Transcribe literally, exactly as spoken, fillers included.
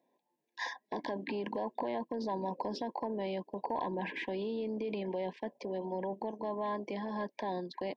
akabwirwa ko yakoze amakosa akomeye kuko amashusho y'iyi ndirimbo yafatiwe mu rugo rw'abandi hahatanzwe